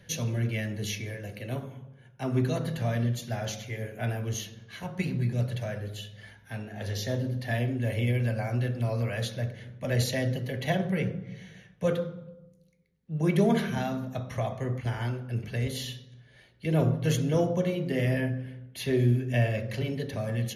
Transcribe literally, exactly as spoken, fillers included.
summer again this year, like, you know. And we got the toilets last year, and I was happy we got the toilets. And as I said at the time, they're here, they landed and all the rest, like, but I said that they're temporary. But we don't have a proper plan in place. You know, there's nobody there to uh, clean the toilets.